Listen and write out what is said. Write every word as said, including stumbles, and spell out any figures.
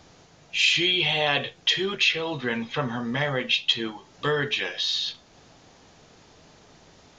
She had two children from her marriage to Burgess.